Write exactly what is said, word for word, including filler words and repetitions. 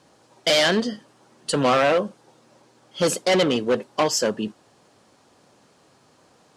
And, tomorrow, his enemy would also be